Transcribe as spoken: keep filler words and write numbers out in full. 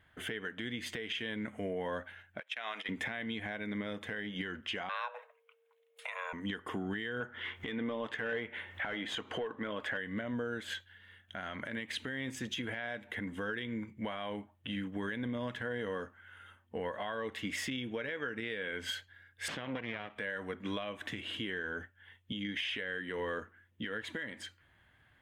favorite duty station or a challenging time you had in the military, your job, um, your career in the military, how you support military members, um, an experience that you had converting while you were in the military or or R O T C, whatever it is. Somebody out there would love to hear you share your your experience.